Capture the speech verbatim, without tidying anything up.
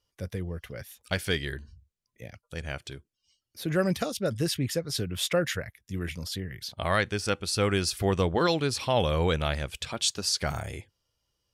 that they worked with. I figured. Yeah. They'd have to. So, Jarman, tell us about this week's episode of Star Trek, the original series. All right, this episode is For the World is Hollow, and I Have Touched the Sky.